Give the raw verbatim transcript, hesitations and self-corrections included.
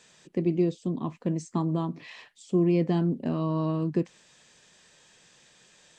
biliyorsun Afganistan'dan, Suriye'den e, göç